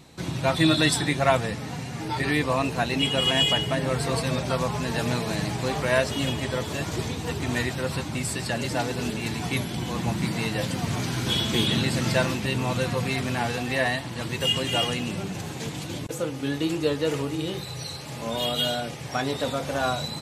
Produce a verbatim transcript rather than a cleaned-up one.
काफ़ी मतलब स्थिति खराब है, फिर भी भवन खाली नहीं कर रहे हैं। पाँच पाँच वर्षों से मतलब अपने जमे हुए हैं, कोई प्रयास नहीं उनकी तरफ से, जबकि मेरी तरफ से तीस से चालीस आवेदन दिए, लिखित और मौखिक दिए जा चुके हैं। दिल्ली संचार मंत्री महोदय को भी मैंने आवेदन दिया है, अभी तक कोई कार्रवाई नहीं हुई। सर बिल्डिंग जर्जर हो रही है और पानी टपक रहा